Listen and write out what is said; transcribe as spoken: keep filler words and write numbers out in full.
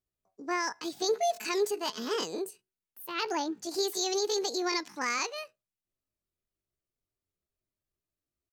Well, I think we've come to the end. Sadly. Jaquise, do you have anything that you want to plug?